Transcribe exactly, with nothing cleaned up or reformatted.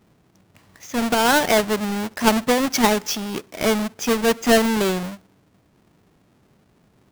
Sembawang Avenue, Kampong Chai Chee and Tiverton Lane.